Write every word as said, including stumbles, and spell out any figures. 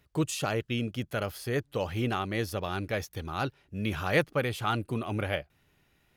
کچھ شائقین کی طرف سے توہین آمیز زبان کا استعمال نہایت پریشان کن امر ہے۔